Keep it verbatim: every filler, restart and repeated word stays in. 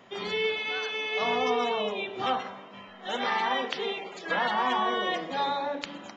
Oh, a magic dragon.